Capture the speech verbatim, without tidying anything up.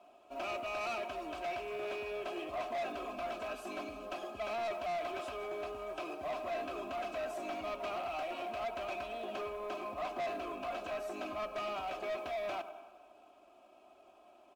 bàbá àdùnsáré ọpẹ́ ló máa já sí. bàbá Yusuf ọpẹ́ ló máa já sí. bàbá àìlákan nílò ọpẹ́ ló máa já sí. bàbá àjọpẹ́